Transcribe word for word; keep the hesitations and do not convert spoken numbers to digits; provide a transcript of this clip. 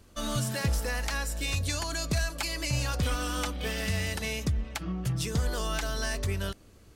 Who's next and asking you to come give me your company? You know I don't like being alone.